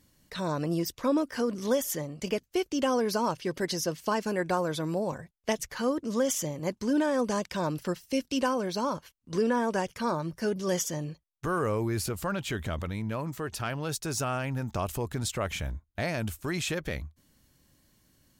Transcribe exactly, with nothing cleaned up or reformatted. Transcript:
com and use promo code LISTEN to get fifty dollars off your purchase of five hundred dollars or more. That's code LISTEN at Blue Nile dot com for fifty dollars off. Blue Nile dot com, code LISTEN. Burrow is a furniture company known for timeless design and thoughtful construction, and free shipping.